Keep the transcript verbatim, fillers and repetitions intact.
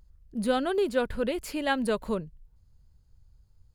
জননী জঠরে ছিলাম যখন।